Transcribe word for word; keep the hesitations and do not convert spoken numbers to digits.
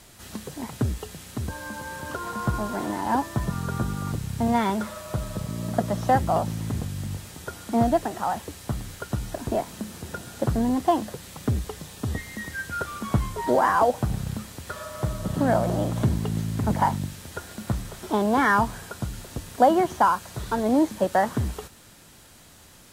We'll bring that out. And then put the circles in a different color. So here, dip them in the pink. Wow. Really neat. Okay. And now, lay your socks on the newspaper